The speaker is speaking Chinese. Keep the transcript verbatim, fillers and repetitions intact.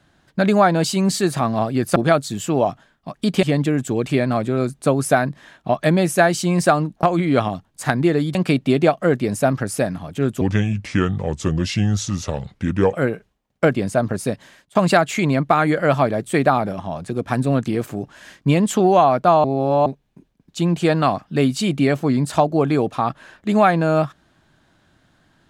那另外呢，新市场啊也股票指数啊，一天就是昨天啊，就是周三，哦 ，M S C I 新兴市场遭遇哈惨烈的一天可以跌掉 百分之二点三 哈，就是昨天一天哦，整个新兴市场跌掉二。二点三 percent 创下去年八月二号以来最大的哈这个盘中的跌幅，年初啊到今天呢、啊、累计跌幅已经超过 百分之六。另外呢，